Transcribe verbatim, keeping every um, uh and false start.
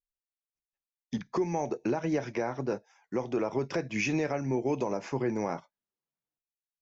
Il commande l'arrière-garde lors de la retraite du général Moreau dans la Forêt-Noire.